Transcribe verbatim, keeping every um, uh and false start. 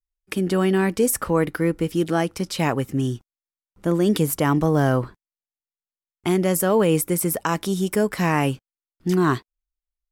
You can join our Discord group if you'd like to chat with me. The link is down below. And as always, this is Akihiko Kai. Mwah.